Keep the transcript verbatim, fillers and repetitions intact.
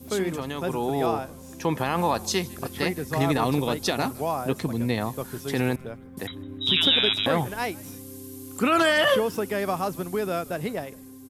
아침 저녁으로 좀 변한 것 같지? 어때? 근육이 나오는 것 같지 않아? 이렇게 묻네요. 제 눈은 네. 그러네.